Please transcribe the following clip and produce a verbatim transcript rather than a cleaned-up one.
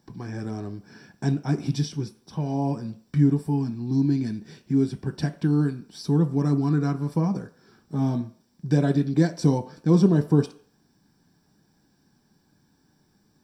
put my head on him. And I, he just was tall and beautiful and looming, and he was a protector and sort of what I wanted out of a father um, that I didn't get. So those are my first